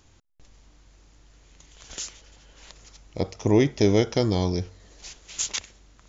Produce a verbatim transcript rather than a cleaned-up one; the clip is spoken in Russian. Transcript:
открой тв каналы